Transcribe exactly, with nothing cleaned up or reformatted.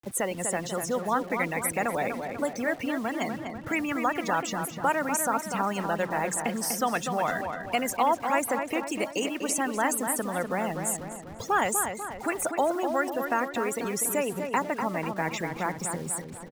At Setting Essentials, you'll want for your next getaway, like European linen, premium luggage options, buttery soft Italian leather bags, and so much more. And it's all priced at fifty to eighty percent less than similar brands. Plus, Quince only works with factories that use safe and ethical manufacturing practices.